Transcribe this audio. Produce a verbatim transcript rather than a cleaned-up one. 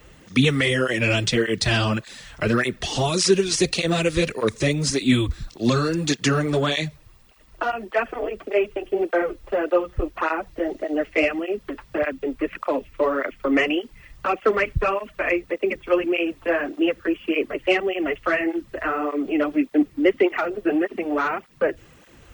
be a mayor in an Ontario town. Are there any positives that came out of it or things that you learned during the way? Um, definitely today, thinking about uh, those who passed and, and their families. It's uh, been difficult for for many. Uh, for myself, I, I think it's really made uh, me appreciate my family and my friends. Um, you know, we've been missing hugs and missing laughs, but